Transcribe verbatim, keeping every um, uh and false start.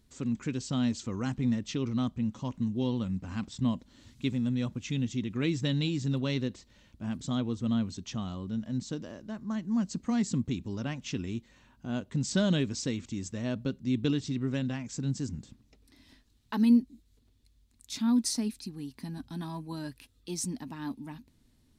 often criticised for wrapping their children up in cotton wool and perhaps not giving them the opportunity to graze their knees in the way that perhaps I was when I was a child. And, and so that, that might, might surprise some people, that actually uh, concern over safety is there, but the ability to prevent accidents isn't. I mean, Child Safety Week and, and our work isn't about wrapping